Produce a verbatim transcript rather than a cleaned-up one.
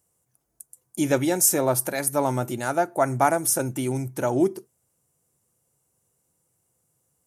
I devien ser les tres de la matinada quan vàrem sentir un traüt